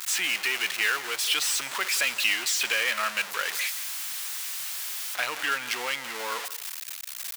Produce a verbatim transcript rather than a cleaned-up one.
See, David here with just some quick thank yous today in our mid-break. I hope you're enjoying your